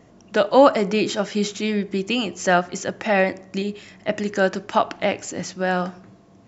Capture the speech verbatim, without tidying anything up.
The old adage of history repeating itself is apparently applicable to pop acts as well.